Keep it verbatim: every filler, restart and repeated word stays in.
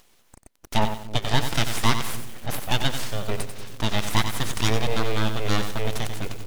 Der Begriff des Sachs ist irreführend, da der Sachs systemgenommen neuronal vermittelt wird.